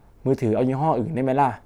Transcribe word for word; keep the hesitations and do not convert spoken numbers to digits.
มือถือเอายี่ห้ออื่นได้ไหมล่ะ